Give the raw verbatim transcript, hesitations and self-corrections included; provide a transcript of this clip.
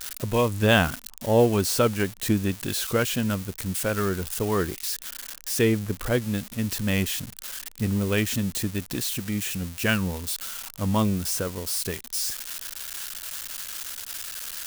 Above that, all was subject to the discretion of the Confederate authorities, save the pregnant intimation in relation to the distribution of generals among the several states.